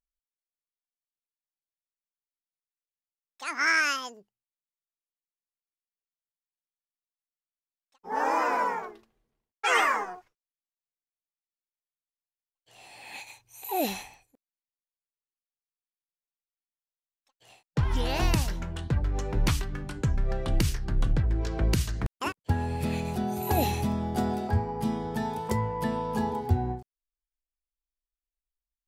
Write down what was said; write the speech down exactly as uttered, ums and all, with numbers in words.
Come on! Yeah!